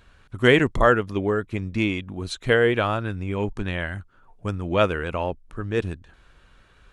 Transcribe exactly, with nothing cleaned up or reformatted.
The greater part of the work, indeed, was carried on in the open air, when the weather at all permitted.